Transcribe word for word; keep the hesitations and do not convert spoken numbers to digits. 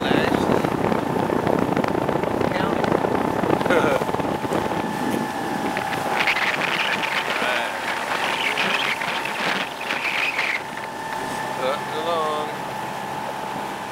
last county. Alright. Just putting along.